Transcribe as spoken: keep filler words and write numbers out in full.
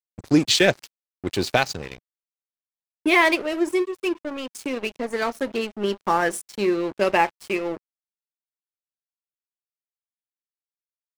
complete shift, which was fascinating. Yeah, and it, it was interesting for me, too, because it also gave me pause to go back to